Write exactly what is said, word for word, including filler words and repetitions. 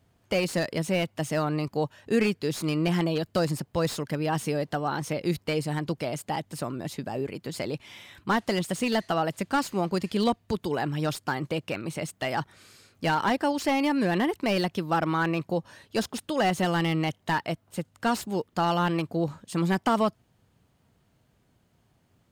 Yhteisö ja se, että se on niin kuin yritys, niin nehän ei ole toisensa poissulkevia asioita, vaan se yhteisöhän tukee sitä, että se on myös hyvä yritys. Eli mä ajattelen sitä sillä tavalla, että se kasvu on kuitenkin lopputulema jostain tekemisestä ja Ja aika usein, ja myönnän, että meilläkin varmaan niin kuin, joskus tulee sellainen, että, että se kasvu tavallaan niin kuin semmoisena tavoitteena